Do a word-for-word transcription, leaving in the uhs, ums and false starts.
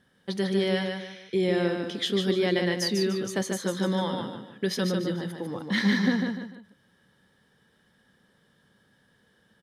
derrière et euh, quelque chose relié à la nature, ça, ça serait vraiment euh, le summum du rêve pour moi.